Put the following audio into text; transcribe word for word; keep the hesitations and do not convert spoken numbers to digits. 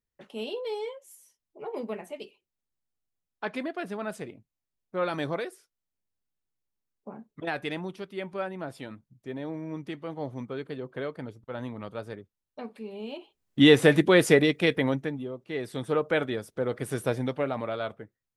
Arcane es una muy buena serie. Aquí me parece buena serie, pero la mejor es, ¿Cuál? mira, tiene mucho tiempo de animación. Tiene un, un tiempo en conjunto yo que yo creo que no supera ninguna otra serie. Ok. Y es el tipo de serie que tengo entendido que son solo pérdidas, pero que se está haciendo por el amor al arte.